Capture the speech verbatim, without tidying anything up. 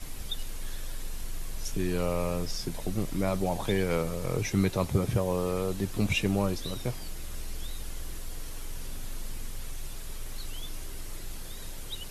C'est euh, c'est trop bon. Mais ah bon, après, euh, je vais me mettre un peu à faire euh, des pompes chez moi et ça va le faire.